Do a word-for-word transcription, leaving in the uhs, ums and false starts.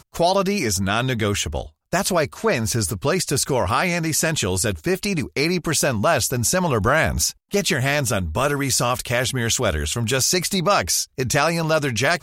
Quality is non-negotiable. That's why Quince is the place to score high-end essentials at fifty to eighty percent less than similar brands. Get your hands on buttery soft cashmere sweaters from just sixty bucks, Italian leather jackets